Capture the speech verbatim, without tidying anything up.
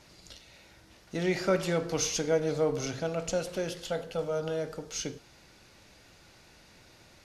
Jeżeli chodzi o postrzeganie Wałbrzycha, no często jest traktowane jako przykład.